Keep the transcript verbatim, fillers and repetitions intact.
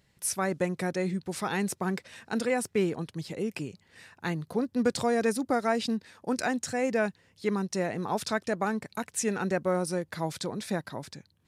Zwei Banker der Hypo-Vereinsbank, Andreas B. und Michael G. Ein Kundenbetreuer der Superreichen und ein Trader, jemand, der im Auftrag der Bank Aktien an der Börse kaufte und verkaufte.